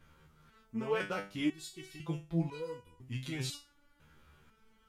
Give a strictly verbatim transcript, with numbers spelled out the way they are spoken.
Não é daqueles que ficam pulando e que